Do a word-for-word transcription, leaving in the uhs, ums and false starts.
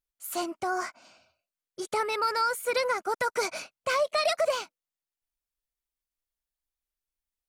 戦闘、炒め物をするがごとく大火力で。